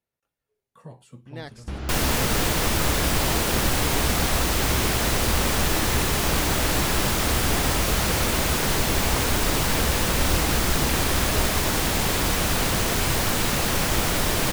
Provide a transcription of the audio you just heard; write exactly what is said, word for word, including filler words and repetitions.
Crops were planted. Next.